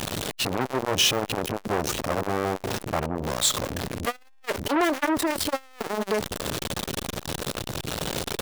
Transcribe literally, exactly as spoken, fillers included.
کلیدی باشه که تو گفتن رو برامون باز کنه. این همونطور که